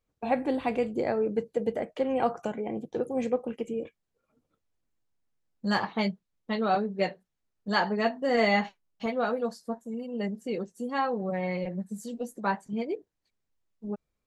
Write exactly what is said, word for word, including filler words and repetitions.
بحب الحاجات دي قوي، بت... بتاكلني اكتر يعني، في الطبيخ مش باكل كتير. لا حلو، حلو قوي بجد. لا بجد، حلوة قوي الوصفات دي اللي انت قلتيها، وما تنسيش بس تبعتيها لي.